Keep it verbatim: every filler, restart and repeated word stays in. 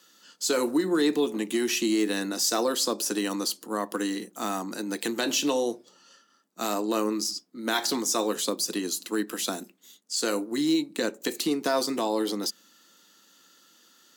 So we were able to negotiate in a seller subsidy on this property, um, and the conventional uh, loans maximum seller subsidy is three percent. So we got fifteen thousand dollars in a